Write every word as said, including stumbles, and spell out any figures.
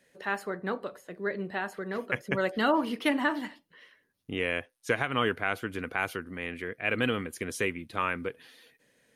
password notebooks, like written password notebooks. And we're like, no, you can't have that. Yeah. So having all your passwords in a password manager, at a minimum, it's going to save you time. But